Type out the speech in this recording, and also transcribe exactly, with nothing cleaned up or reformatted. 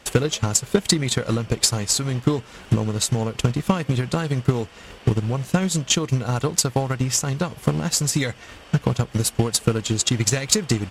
The village has a fifty metre Olympic-sized swimming pool, along with a smaller twenty-five metre diving pool. More than one thousand children and adults have already signed up for lessons here. I caught up with the Sports Village's Chief Executive, David